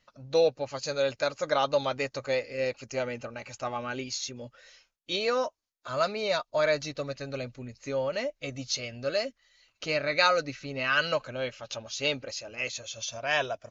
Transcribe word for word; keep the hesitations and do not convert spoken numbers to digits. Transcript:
dopo facendo il terzo grado mi ha detto che eh, effettivamente non è che stava malissimo. Io alla mia ho reagito mettendola in punizione e dicendole che il regalo di fine anno che noi facciamo sempre, sia lei sia sua sorella, per